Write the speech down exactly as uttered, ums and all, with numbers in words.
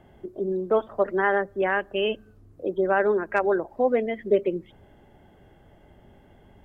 en dos jornadas ya que eh, llevaron a cabo los jóvenes detención